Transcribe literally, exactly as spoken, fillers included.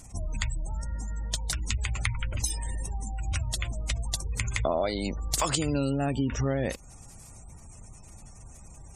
Oh, you fucking laggy prick.